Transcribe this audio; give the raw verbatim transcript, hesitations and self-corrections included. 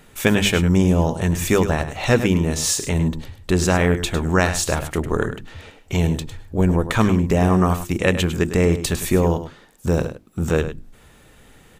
finish a meal and feel that heaviness and desire to rest afterward. And when we're coming down off the edge of the day, to feel the the